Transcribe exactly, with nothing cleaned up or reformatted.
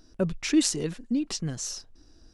obtrusive neatness.